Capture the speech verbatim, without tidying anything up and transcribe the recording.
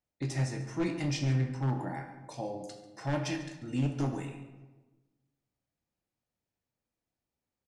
It has a pre-engineering program called Project Lead the Way.